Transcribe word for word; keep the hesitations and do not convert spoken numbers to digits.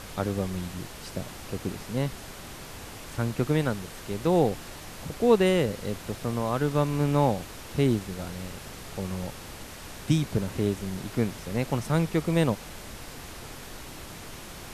アルバム入りした曲ですね。さんきょくめなんですけど、ここで、えっと、そのアルバムのフェーズがね、このディープなフェーズに行くんですよね。このさんきょくめの